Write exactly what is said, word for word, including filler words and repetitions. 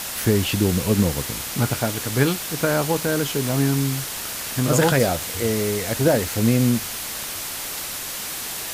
ושידור מאוד מעורבים. ואתה חייב לקבל את ההערות האלה שגם הם... מה זה חייב? אתה יודע, לפעמים...